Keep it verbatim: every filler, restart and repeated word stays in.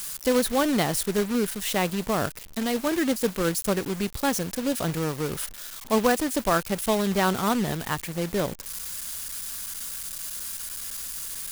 There was one nest with a roof of shaggy bark, and I wondered if the birds thought it would be pleasant to live under a roof, or whether the bark had fallen down on them after they built.